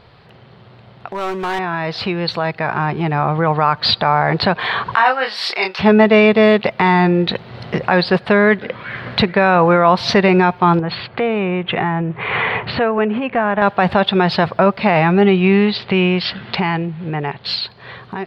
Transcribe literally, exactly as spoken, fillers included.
Well, in my eyes, he was like a, uh, you know, a real rock star. And so I was intimidated, and I was the third to go. We were all sitting up on the stage, and so when he got up, I thought to myself, okay, I'm going to use these ten minutes. I,